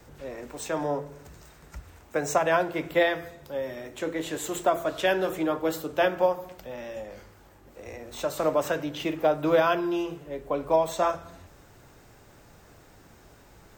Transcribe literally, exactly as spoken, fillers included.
Eh, possiamo pensare anche che eh, ciò che Gesù sta facendo fino a questo tempo, eh, eh, già sono passati circa due anni e qualcosa,